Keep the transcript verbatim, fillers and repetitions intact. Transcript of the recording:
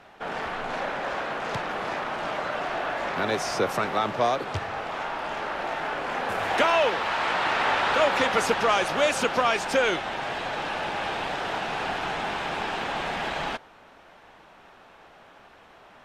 And it's uh, Frank Lampard. Goal! Goalkeeper surprised. We're surprised too.